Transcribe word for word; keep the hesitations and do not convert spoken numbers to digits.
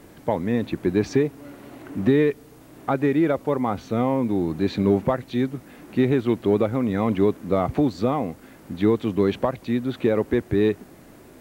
principalmente P D C, de aderir à formação do, desse novo partido, que resultou da reunião, de outro, da fusão de outros dois partidos, que era o P P